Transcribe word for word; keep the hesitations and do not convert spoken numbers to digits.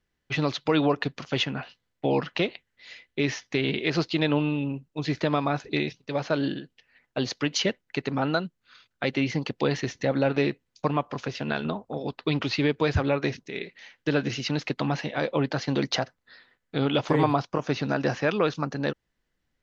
Professional Support y Worker Professional. ¿Por qué? Este, esos tienen un, un sistema más, eh, te vas al, al spreadsheet que te mandan, ahí te dicen que puedes este, hablar de forma profesional, ¿no? O, o inclusive puedes hablar de, este, de las decisiones que tomas eh, ahorita haciendo el chat. Eh, la forma Sí, más profesional de hacerlo es mantener